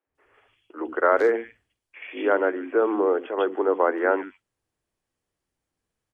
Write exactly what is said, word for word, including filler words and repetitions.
lucrare și analizăm cea mai bună variantă